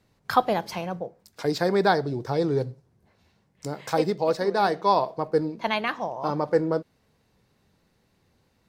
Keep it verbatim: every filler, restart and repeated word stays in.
เข้าไปรับใช้ระบบใครใช้ไม่ได้ไปอยู่ท้ายเรือนนะใครที่พอใช้ได้ก็มาเป็นทนายหน้าหอมาเป็น